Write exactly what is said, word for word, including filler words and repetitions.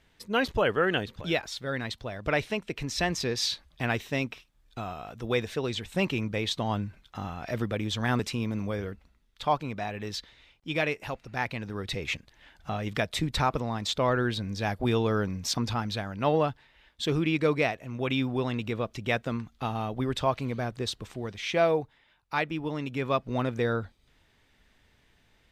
Nice player, very nice player. Yes, very nice player. But I think the consensus, and I think uh, the way the Phillies are thinking based on uh, everybody who's around the team and the way they're talking about it is you got to help the back end of the rotation. Uh, you've got two top-of-the-line starters and Zach Wheeler and sometimes Aaron Nola. So who do you go get, and what are you willing to give up to get them? Uh, we were talking about this before the show. I'd be willing to give up one of their